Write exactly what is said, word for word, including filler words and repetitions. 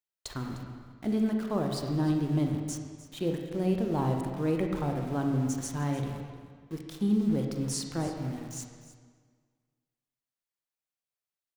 Tunt, and in the course of ninety minutes she had flayed alive the greater part of London society, with keen wit and sprightliness.